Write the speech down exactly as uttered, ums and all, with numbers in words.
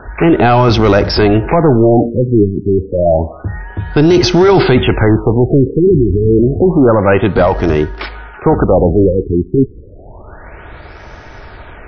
and hours relaxing by the warmth of the outdoor fire. The next real feature piece of this incredible room is the elevated balcony. Talk about a V I P feature.